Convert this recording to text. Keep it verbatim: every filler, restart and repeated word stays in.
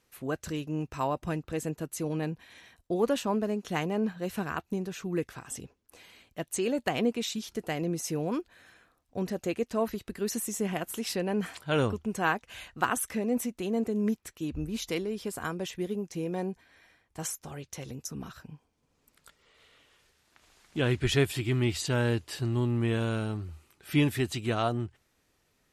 Vorträgen, PowerPoint-Präsentationen oder schon bei den kleinen Referaten in der Schule quasi. Erzähle deine Geschichte, deine Mission. Und Herr Tegethoff, ich begrüße Sie sehr herzlich. Schönen Hallo. Guten Tag. Was können Sie denen denn mitgeben? Wie stelle ich es an, bei schwierigen Themen das Storytelling zu machen? Ja, ich beschäftige mich seit nunmehr vierundvierzig Jahren